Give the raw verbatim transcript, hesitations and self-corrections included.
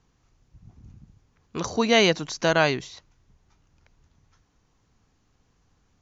нахуя я тут стараюсь